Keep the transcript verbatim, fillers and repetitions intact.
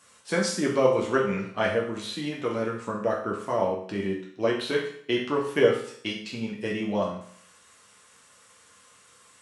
Since the above was written, I have received a letter from Doctor Faul dated Leipzig, April fifth, eighteen eighty-one.